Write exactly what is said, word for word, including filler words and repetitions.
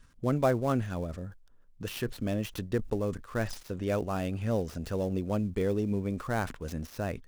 One by one, however, the ships managed to dip below the crests of the outlying hills until only one barely moving craft was in sight.